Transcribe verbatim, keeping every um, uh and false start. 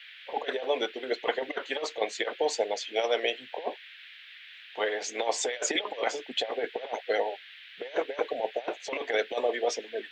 allá donde tú vives. Por ejemplo, aquí los conciertos en la Ciudad de México, pues no sé, así lo podrás escuchar de fuera, pero ver, ver como tal, solo que de plano vivas en Mérida.